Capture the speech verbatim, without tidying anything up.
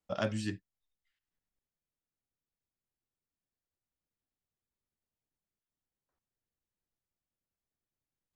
abusé.